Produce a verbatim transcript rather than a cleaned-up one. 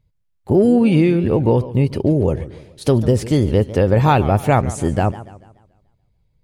God jul och gott nytt år, stod det skrivet över halva framsidan.